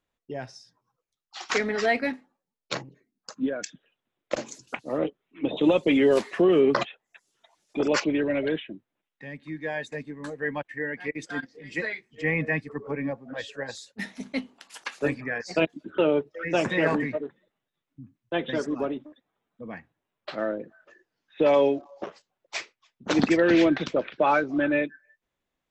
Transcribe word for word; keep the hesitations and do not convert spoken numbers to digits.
Yes. Chairman Allegra? Yes. All right, Mister Leppa, you're approved. Good luck with your renovation. Thank you, guys. Thank you very much for hearing our case. And Jane, thank you for putting up with my stress. Thank you, guys. Thanks, uh, thanks everybody. Thanks, Thanks everybody. Bye-bye. All right. So I'm going to give everyone just a five-minute